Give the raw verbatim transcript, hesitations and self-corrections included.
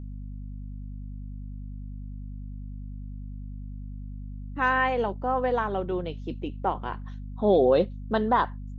ใช่แล้วก็เวลาเราดูในคลิปติ๊กตอกอ่ะโหยมันแบบ